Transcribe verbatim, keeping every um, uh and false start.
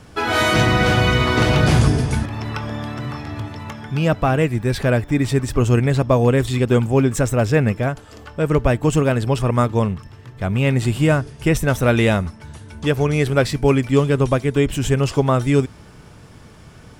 Μία απαραίτητες χαρακτήρισε τις προσωρινές απαγορεύσεις για το εμβόλιο της AstraZeneca, ο Ευρωπαϊκός Οργανισμός Φαρμάκων. Καμία ανησυχία και στην Αυστραλία. Διαφωνίες μεταξύ πολιτιών για το πακέτο ύψους ένα κόμμα δύο